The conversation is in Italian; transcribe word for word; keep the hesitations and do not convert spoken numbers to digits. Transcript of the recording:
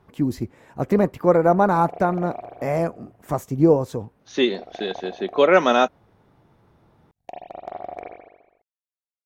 chiusi, altrimenti correre a Manhattan è fastidioso. Sì, sì, sì, sì. Correre a Manhattan